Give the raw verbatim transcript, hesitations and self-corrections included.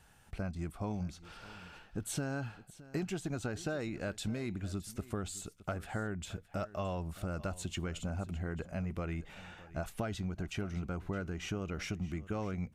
plenty of homes. It's uh, interesting, as I say, uh, to me, because it's the first I've heard uh, of uh, that situation. I haven't heard anybody uh, fighting with their children about where they should or shouldn't be going.